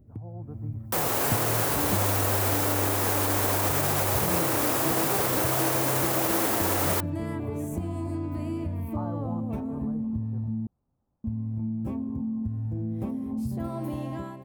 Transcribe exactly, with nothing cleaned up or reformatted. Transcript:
hold of these I've never seen before. I want that relationship. Show me